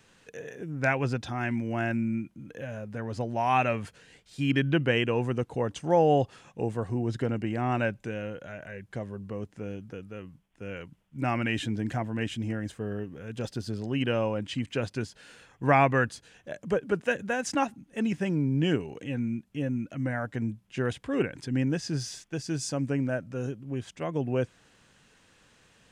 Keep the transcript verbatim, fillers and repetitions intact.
that was a time when uh, there was a lot of heated debate over the court's role, over who was going to be on it. Uh, I, I covered both the, the, the, the nominations and confirmation hearings for uh, Justices Alito and Chief Justice Roberts. But but th- that's not anything new in in American jurisprudence. I mean, this is this is something that the we've struggled with